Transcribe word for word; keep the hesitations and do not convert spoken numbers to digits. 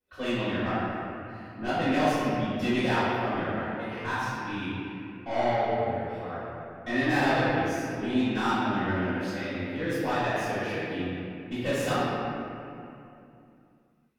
claim on your heart. Nothing else can be divvied out from your heart. It has to be all of your heart. And in that other piece, lean not on your own understanding. Here's why that's so tricky. Because some